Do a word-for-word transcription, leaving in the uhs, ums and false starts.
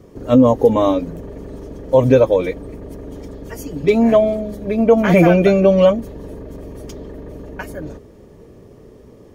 ano ako mag-order ako ulit. Ah, sige. Ding dong, ding dong, ding dong, ding dong lang. Asan ba?